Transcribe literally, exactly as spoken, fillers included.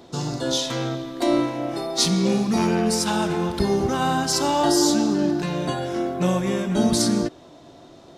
신문을 사러 돌아섰을 때 너의 모습